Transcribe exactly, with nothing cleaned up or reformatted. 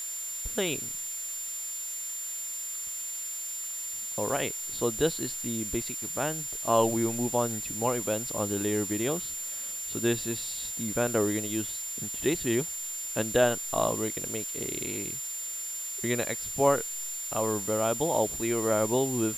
plane. Alright, so this is the basic event. Uh, we will move on into more events on the later videos. So this is the event that we're going to use in today's video, and then uh, we're going to make a we're going to export our variable, our player variable, with